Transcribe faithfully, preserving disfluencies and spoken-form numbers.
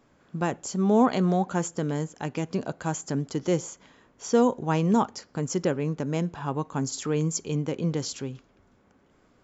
But more and more customers are getting accustomed to this, so why not, considering the manpower constraints in the industry?